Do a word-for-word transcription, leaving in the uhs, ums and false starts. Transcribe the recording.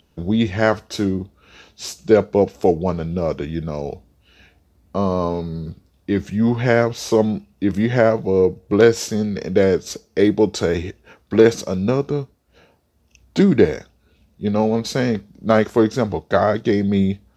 we have to step up for one another, you know. Um, if you have some, if you have a blessing that's able to bless another, do that. You know what I'm saying? Like, for example, God gave me